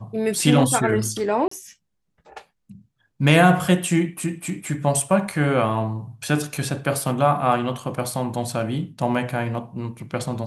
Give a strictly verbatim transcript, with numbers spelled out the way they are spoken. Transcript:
Il me punit par le silencieux. silence. Mais après, tu, tu, tu, tu penses pas que euh, peut-être que cette personne-là a une autre personne dans sa vie, ton mec a une autre, une autre personne dans